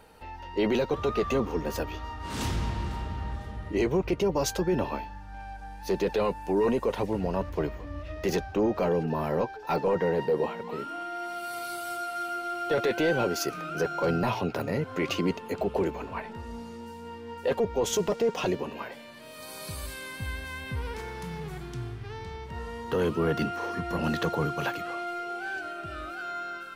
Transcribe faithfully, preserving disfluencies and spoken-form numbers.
এইবিলাকত তই কেতিয়াও ভুল নাযাবি এইবোৰ কেতিয়াও বাস্তৱেই নহয় যেতিয়া তেওঁৰ পুৰণি কথাবোৰ মনত পৰিব তেতিয়া তোক আৰু মাৰক আগৰ দৰে ব্যৱহাৰ কৰিব তেওঁ তেতিয়াই ভাবিছিল যে কন্যা সন্তানে পৃথিৱীত একো কৰিব নোৱাৰে একো কচুপাতে ফালিব নোৱাৰে তই এইবোৰ এদিন ভুল প্ৰমাণিত কৰিব লাগিব